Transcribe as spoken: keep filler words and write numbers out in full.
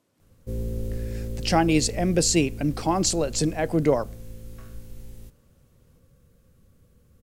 The Chinese embassy and consulates in Ecuador